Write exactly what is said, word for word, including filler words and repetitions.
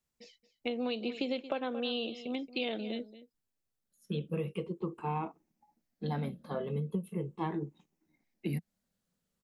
Es muy difícil para mí, ¿si me entiendes? Sí, pero es que te toca lamentablemente enfrentarlo.